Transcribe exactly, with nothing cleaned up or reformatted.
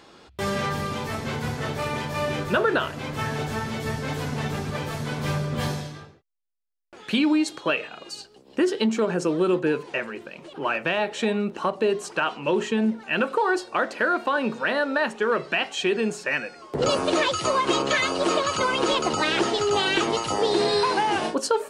Number nine. Pee-wee's Playhouse. This intro has a little bit of everything. Live action, puppets, stop motion, and of course, our terrifying Grand Master of batshit insanity. What's so